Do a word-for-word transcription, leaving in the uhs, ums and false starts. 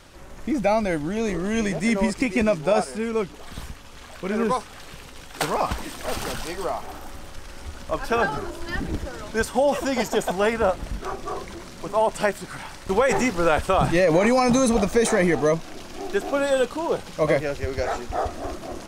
He's down there really, really deep. He's kicking up dust, dude. Look. What is this? It's a rock. That's a big rock. I'm telling you, this whole thing is just laid up with all types of crap. It's way deeper than I thought. Yeah, what do you want to do is with the fish right here, bro? Just put it in a cooler. Okay. Okay, okay, we got you.